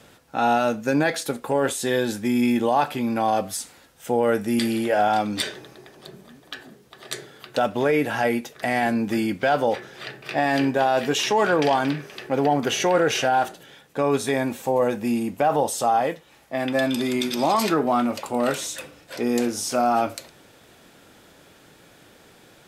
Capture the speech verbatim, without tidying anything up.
Uh, the next, of course, is the locking knobs for the um, the blade height and the bevel. And uh, the shorter one, or the one with the shorter shaft, goes in for the bevel side, and then the longer one, of course, is uh,